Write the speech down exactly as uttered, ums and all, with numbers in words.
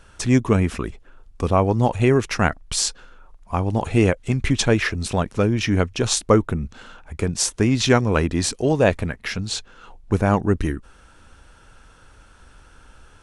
to you gravely, that I will not hear of traps, I will not hear imputations like those you have just spoken against these young ladies or their connections without rebuke.